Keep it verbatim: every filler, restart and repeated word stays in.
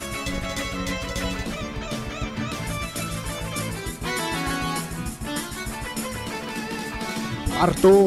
Arto